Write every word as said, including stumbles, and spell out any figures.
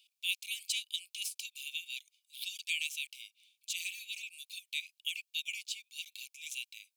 पात्रांच्या अंतस्थ भावावर जोर देण्यासाठी चेहऱ्यावरील मुखवटे आणि पगडीची भर घातली जाते.